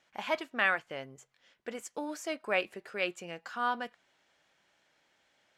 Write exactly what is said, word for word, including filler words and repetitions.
ahead of marathons, but it's also great for creating a calmer